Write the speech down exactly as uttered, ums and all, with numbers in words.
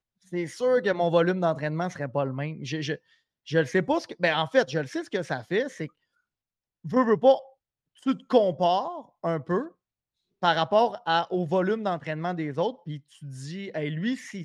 c'est sûr que mon volume d'entraînement ne serait pas le même. Je ne sais pas ce que... Ben, en fait, je le sais ce que ça fait, c'est que, veux, veux pas, tu te compares un peu par rapport à, au volume d'entraînement des autres, puis tu te dis, hey, lui, s'il